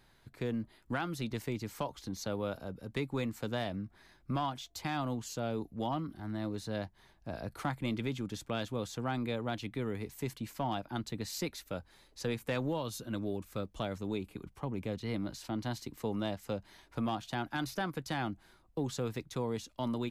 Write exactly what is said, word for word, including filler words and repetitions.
And Ramsey defeated Foxton, so a, a big win for them. March Town also won, and there was a, a cracking individual display as well. Saranga Rajaguru hit fifty-five and took a six for. So if there was an award for Player of the Week, it would probably go to him. That's fantastic form there for, for March Town. And Stamford Town, also victorious on the week.